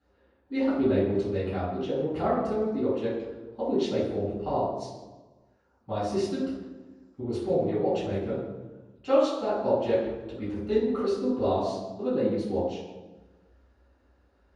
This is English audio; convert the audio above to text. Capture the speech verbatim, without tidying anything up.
We have been able to make out the general character of the object of which they formed parts. My assistant, who was formerly a watchmaker, judged that object to be the thin crystal glass of a lady's watch.